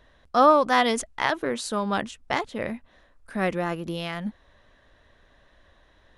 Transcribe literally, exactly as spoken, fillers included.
"Oh, that is ever so much better," cried Raggedy Ann.